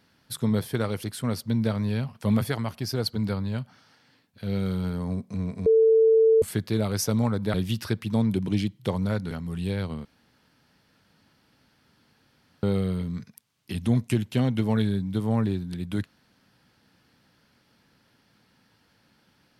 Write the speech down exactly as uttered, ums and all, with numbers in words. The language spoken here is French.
Parce qu'on m'a fait la réflexion la semaine dernière, enfin on m'a fait remarquer ça la semaine dernière. Euh, on, on, on fêtait là récemment la dernière vie trépidante de Brigitte Tornade à Molière. Euh, et donc quelqu'un devant les, devant les, les deux